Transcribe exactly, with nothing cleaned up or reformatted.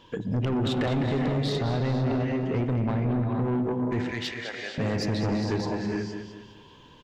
मतलब उस टाइम पे तो सारे एकदम माइंड को रिफ्रेश कर देते हैं ऐसे सॉन्ग्स।